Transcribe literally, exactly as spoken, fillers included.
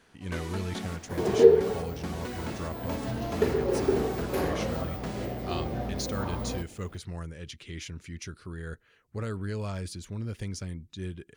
you know, really kind of transitioned to college and all kind of dropped off from playing outside recreationally um, and started to focus more on the education future career. What I realized is one of the things I did